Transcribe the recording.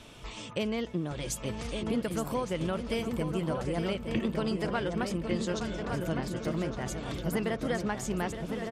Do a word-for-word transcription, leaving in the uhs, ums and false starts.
en el noreste. Viento flojo del norte, tendiendo variable, con intervalos más intensos en zonas de tormentas. Las temperaturas máximas